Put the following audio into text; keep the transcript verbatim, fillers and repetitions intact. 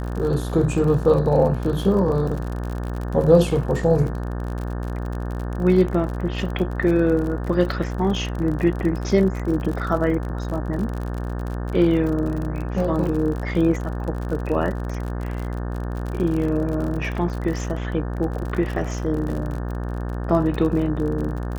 euh, ce que tu veux faire dans le futur, euh, bah, bien sûr, faut changer. Oui, ben, surtout que, pour être franche, le but ultime, c'est de travailler pour soi-même et euh, enfin, Mhm. de créer sa propre boîte. Et euh, je pense que ça serait beaucoup plus facile euh, dans le domaine de